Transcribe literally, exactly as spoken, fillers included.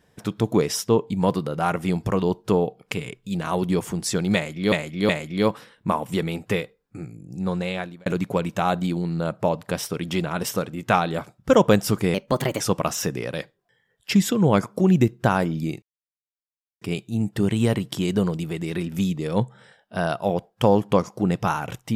Tutto questo in modo da darvi un prodotto che in audio funzioni meglio, meglio, meglio, ma ovviamente mh, non è a livello di qualità di un podcast originale Storia d'Italia, però penso che potrete soprassedere. Ci sono alcuni dettagli che in teoria richiedono di vedere il video, uh, ho tolto alcune parti,